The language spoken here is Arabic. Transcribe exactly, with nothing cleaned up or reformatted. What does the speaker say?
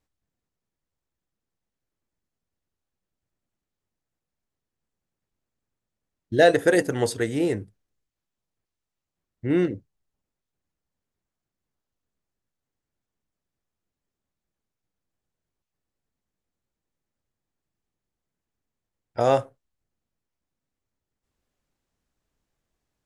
لا، لفرقة المصريين. امم. اه.